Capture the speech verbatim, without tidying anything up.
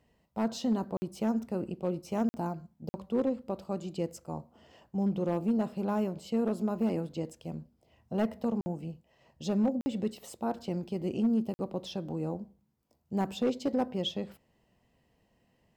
Patrzy na policjantkę i policjanta, do których podchodzi dziecko. Mundurowi, nachylając się, rozmawiają z dzieckiem. Lektor mówi, że mógłbyś być wsparciem, kiedy inni tego potrzebują. Na przejście dla pieszych